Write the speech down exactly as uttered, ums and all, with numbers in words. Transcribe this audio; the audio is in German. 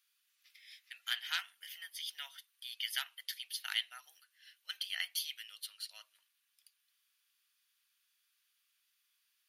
Im Anhang befindet sich noch die Gesamtbetriebsvereinbarung und die I T-Benutzungsordnung.